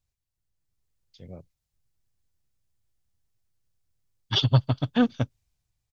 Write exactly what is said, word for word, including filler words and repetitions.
제가